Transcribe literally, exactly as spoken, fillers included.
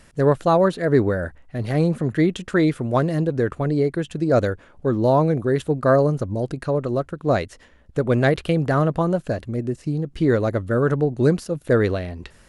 There were flowers everywhere, and hanging from tree to tree from one end of their twenty acres to the other were long and graceful garlands of multicolored electric lights that when night came down upon the fete made the scene appear like a veritable glimpse of fairyland.